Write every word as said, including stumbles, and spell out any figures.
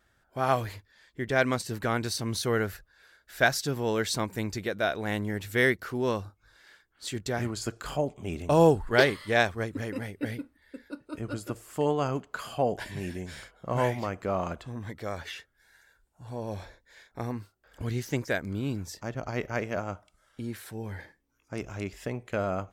Wow, your dad must have gone to some sort of festival or something to get that lanyard. Very cool. It's your dad. It was the cult meeting. Oh, right. Yeah, right, right, right, right. It was the full-out cult meeting. Oh, right. My God. Oh, my gosh. Oh, um, what do you think that means? I, I, I, uh... E four. I, I think, uh...